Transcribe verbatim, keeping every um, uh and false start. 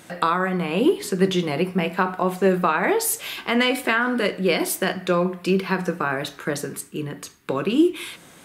R N A, so the genetic makeup of the virus, and they found that yes, that dog did have the virus present in its body.